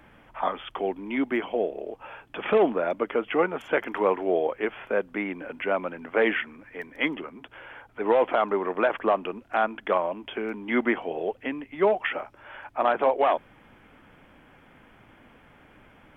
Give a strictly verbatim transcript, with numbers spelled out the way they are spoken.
house called Newby Hall to film there, because during the Second World War, if there'd been a German invasion in England, the royal family would have left London and gone to Newby Hall in Yorkshire. And I thought, well,